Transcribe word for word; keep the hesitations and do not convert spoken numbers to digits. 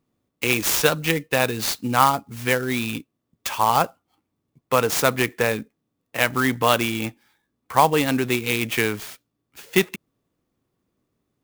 a subject that is not very taught, but a subject that everybody probably under the age of fifty